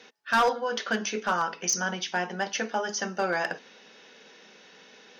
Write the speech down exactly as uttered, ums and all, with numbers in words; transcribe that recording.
Howellwood Country Park is managed by the Metropolitan Borough of